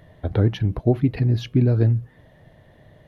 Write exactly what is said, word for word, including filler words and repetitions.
Deutschen Profitennisspielerin